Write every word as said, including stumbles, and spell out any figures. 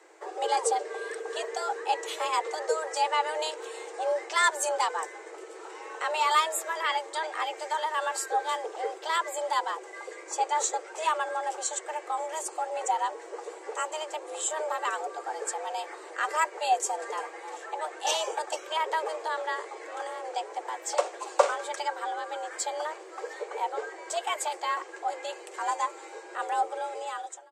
মিলেছেন, কিন্তু এত দূর যেভাবে উনি ইনকলাব জিন্দাবাদ, আমি অ্যালায়েন্স মানে আরেকজন আরেকটা দলের আমার স্লোগান ইনকলাব জিন্দাবাদ, সেটা সত্যি আমার মনে বিশেষ করে কংগ্রেস কর্মী যারা তাদের এটা ভীষণভাবে আহত করেছে, মানে আঘাত পেয়েছেন তারা, এবং এই প্রতিক্রিয়াটাও কিন্তু আমরা মনে হয় দেখতে পাচ্ছি মানুষ এটাকে ভালোভাবে নিচ্ছেন না, এবং ঠিক আছে এটা ওই দিক আলাদা, আমরা ওগুলো নিয়ে আলোচনা